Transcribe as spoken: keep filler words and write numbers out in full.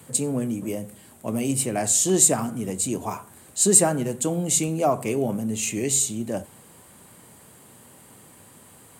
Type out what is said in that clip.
经文里边，我们一起来思想你的计划，思想你的中心要给我们的学习的